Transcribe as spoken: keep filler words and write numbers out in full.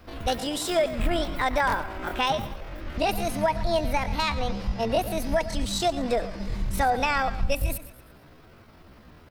that you should greet a dog, okay? This is what ends up happening, and this is what you shouldn't do. So now, this is